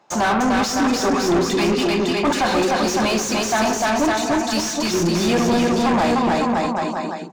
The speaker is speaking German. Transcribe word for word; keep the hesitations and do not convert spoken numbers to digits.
Maßnahmen müssen jedoch notwendig und verhältnismäßig sein und Diskriminierung vermeiden.